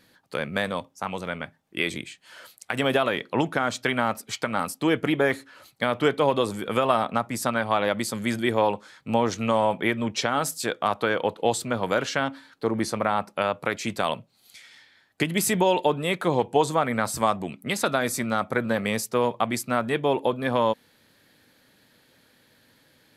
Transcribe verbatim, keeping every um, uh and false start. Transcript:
To je meno, samozrejme, Ježiš. A ideme ďalej. Lukáš trinásť štrnásť. Tu je príbeh, tu je toho dosť veľa napísaného, ale ja by som vyzdvihol možno jednu časť, a to je od ôsmeho verša, ktorú by som rád prečítal. Keď by si bol od niekoho pozvaný na svadbu, nesadaj si na predné miesto, aby snad nebol od neho